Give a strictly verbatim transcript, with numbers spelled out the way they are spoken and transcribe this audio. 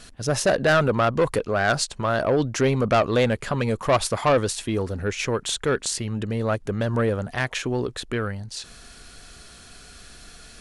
As I sat down to my book at last, my old dream about Lena coming across the harvest field in her short skirt seemed to me like the memory of an actual experience.